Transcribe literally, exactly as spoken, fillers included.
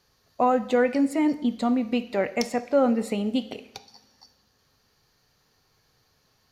Ole Jorgensen y Tommy Victor, excepto donde se indique.